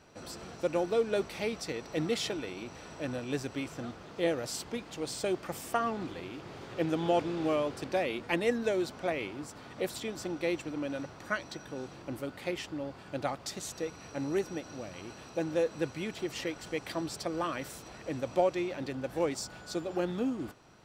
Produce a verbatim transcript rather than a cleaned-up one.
that although located initially in an Elizabethan era, speak to us so profoundly in the modern world today. And in those plays, if students engage with them in a practical and vocational and artistic and rhythmic way, then the, the beauty of Shakespeare comes to life in the body and in the voice, so that we're moved.